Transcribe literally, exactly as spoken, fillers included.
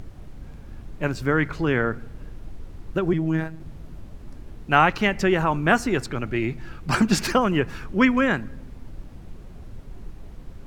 And it's very clear that we win. Now, I can't tell you how messy it's going to be, but I'm just telling you, we win.